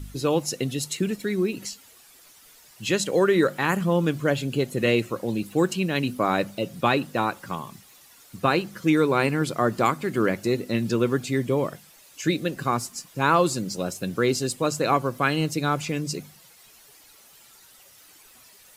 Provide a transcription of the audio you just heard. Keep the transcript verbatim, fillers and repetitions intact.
results in just two to three weeks. Just order your at-home impression kit today for only fourteen ninety-five at Byte dot com. Byte clear liners are doctor-directed and delivered to your door. Treatment costs thousands less than braces, plus they offer financing options.